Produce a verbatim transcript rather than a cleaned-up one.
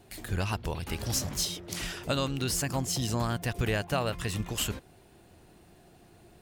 que le rapport était consenti. Un homme de cinquante-six ans interpellé à Tarbes après une course